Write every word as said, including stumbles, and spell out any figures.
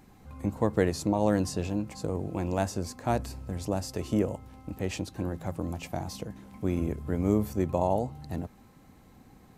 Incorporate a smaller incision, so when less is cut, there's less to heal, and patients can recover much faster. We remove the ball and